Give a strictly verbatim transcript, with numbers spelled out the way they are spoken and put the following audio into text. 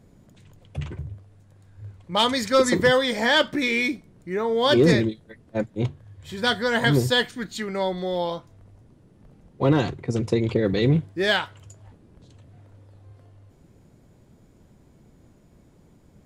Mommy's gonna be very happy. You don't want she it. Gonna be very happy. She's not gonna have mm. sex with you no more. Why not? Because I'm taking care of baby? Yeah.